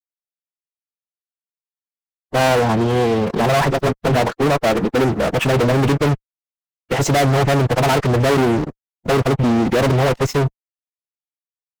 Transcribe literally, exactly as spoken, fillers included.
اه يعني يعني انا واحد اصلا بشجع برشلونه، فبالنسبه لي الماتش ده هيبقى مهم جدا. تحس بقى ان هو فاهم، انت طبعا عارف ان الدوري الدوري الخليجي بيقرب ان هو يتحسن،